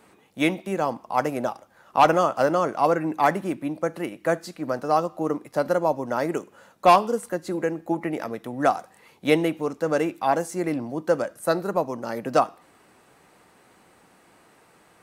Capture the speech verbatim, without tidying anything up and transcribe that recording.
என் D Ram அடங்கினார். அதனால் அதனால் அவரின் அடியை பின்பற்றி கட்சிக்கு வந்ததாக கூறும் சந்திரபாபு நாயுடு காங்கிரஸ் கட்சியுடன் கூட்டணி அமைத்துள்ளார். என்னை பொறுத்தவரை அரசியலில் மூத்தவர் சந்திரபாபு நாயுடு தான்.